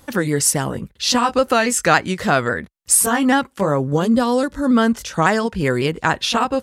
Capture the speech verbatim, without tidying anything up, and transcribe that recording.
Whatever you're selling, Shopify's got you covered. Sign up for a one dollar per month trial period at shopify